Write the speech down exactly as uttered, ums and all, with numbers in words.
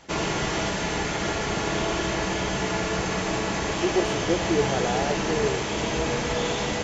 Y por supuesto, y ojalá que